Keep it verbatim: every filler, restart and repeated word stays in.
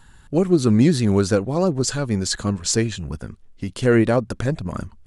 What was amusing was that while I was having this conversation with him, he carried out the pantomime.